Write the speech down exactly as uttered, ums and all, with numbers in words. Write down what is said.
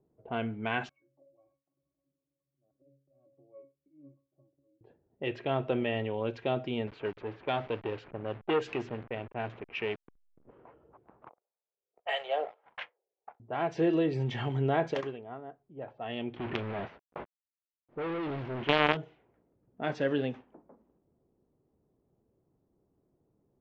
time master. It's got the manual, it's got the inserts, it's got the disc, and the disc is in fantastic shape. And yeah, that's it, ladies and gentlemen. That's everything on that. Yes, I am keeping this. So, ladies and gentlemen, that's everything.